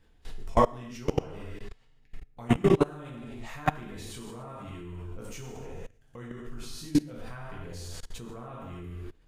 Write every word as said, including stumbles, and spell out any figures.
partly joy. Are you allowing happiness to rob you of joy? Or your pursuit of happiness to rob you